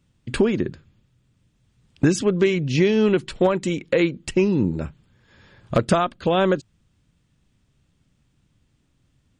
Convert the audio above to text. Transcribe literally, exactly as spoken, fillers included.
He tweeted. This would be June of twenty eighteen. A top climate